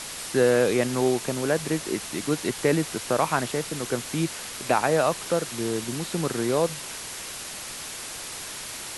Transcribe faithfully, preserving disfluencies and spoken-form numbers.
بس آه، يعني انه كان ولاد رزق الجزء الثالث الصراحة انا شايف انه كان فيه دعاية اكتر ل- لموسم الرياض.